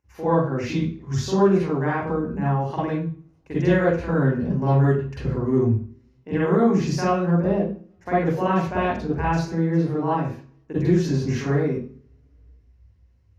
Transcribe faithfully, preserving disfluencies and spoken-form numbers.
For her sheet, who sorted her wrapper, now humming, Kadira turned and lumbered to her room. In her room, she sat on her bed, trying to flash back to the past three years of her life, the deuces and charade.